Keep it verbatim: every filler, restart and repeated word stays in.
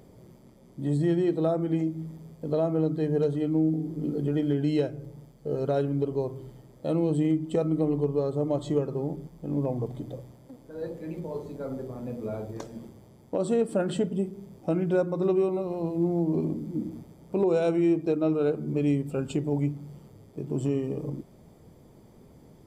जिस दी इहदी इतलाह मिली इतलाह मिलन ते फिर असीं इहनूं जिहड़ी लेडी है राजविंदर कौर इहनूं असीं चरण कमल गुरुद्वारा साहब माछीवाड़ तो इहनूं राउंड अप कीता। किहड़ी पॉलिसी करन दे बहाने बुलाया गया? बस ये फ्रेंडशिप जी, हनी ट्रैप मतलब उन्होंने भुलोया भी तेरे नाल मेरी फ्रेंडशिप होगी तो तुसीं